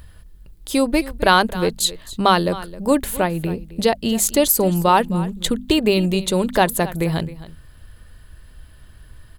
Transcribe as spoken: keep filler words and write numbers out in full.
Quebec ਪ੍ਰਾਂਤ ਵਿੱਚ, ਮਾਲਕ ਗੁੱਡ ਫ੍ਰਾਈਡੇ ਜਾਂ ਈਸਟਰ ਸੋਮਵਾਰ ਨੂੰ ਛੁੱਟੀ ਦੇਣ ਦੀ ਚੋਣ ਕਰ ਸਕਦੇ ਹਨ।